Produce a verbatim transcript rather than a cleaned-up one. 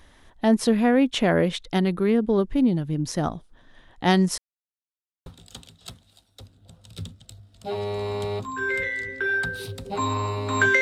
and Sir Harry cherished an agreeable opinion of himself, and